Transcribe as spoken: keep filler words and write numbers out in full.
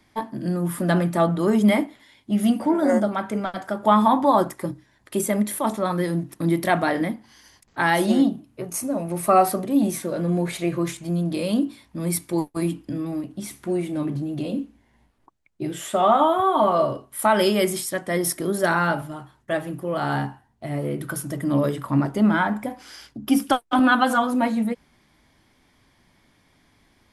no Fundamental dois, né? E vinculando a Uhum. matemática com a robótica, porque isso é muito forte lá onde eu, onde eu trabalho, né? Sim. Aí eu disse, não, vou falar sobre isso. Eu não mostrei rosto de ninguém, não expus, não expus o nome de ninguém. Eu só falei as estratégias que eu usava para vincular eh, a educação tecnológica com a matemática, o que se tornava as aulas mais divertidas.